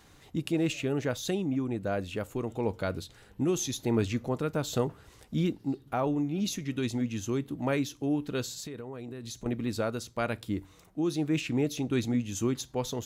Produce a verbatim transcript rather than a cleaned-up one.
e que neste ano já cem mil unidades já foram colocadas nos sistemas de contratação e ao início de dois mil e dezoito mais outras serão ainda disponibilizadas para que os investimentos em dois mil e dezoito possam